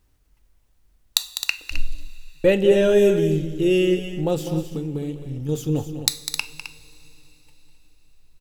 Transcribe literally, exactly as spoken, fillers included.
Bendeli e masu pengben nyosuno.